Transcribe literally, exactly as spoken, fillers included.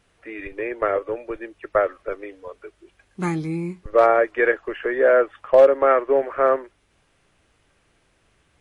دیرینه مردم بودیم که بر زمین مانده بود. بله. و گره‌گشایی از کار مردم هم